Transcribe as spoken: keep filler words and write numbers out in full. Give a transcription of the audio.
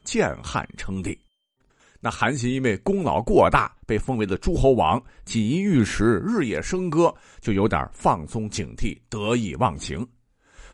建汉称帝。那韩信因为功劳过大，被封为了诸侯王，锦衣玉食，日夜笙歌，就有点放松警惕，得意忘形。